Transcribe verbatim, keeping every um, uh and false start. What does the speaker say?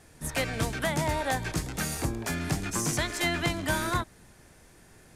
It's getting no better since you've been gone.